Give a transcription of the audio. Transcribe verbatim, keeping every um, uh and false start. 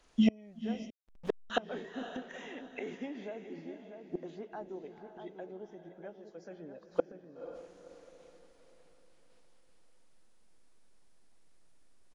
You just et j'ai j'ai adoré. J'ai adoré cette découverte, j'ai trouvé ça génial. J'ai trouvé ça génial.